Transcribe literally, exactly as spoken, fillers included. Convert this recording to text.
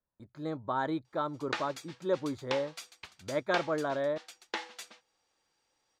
इतलें बारीक काम करपाक इतले पयशे? बेकार पडला रे.